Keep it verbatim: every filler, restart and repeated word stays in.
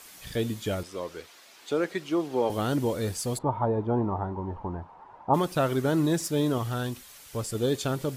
خیلی جذابه، چرا که جو واقعا با احساس و هیجان این آهنگو میخونه. اما تقریبا نصف این آهنگ با صدای چند تا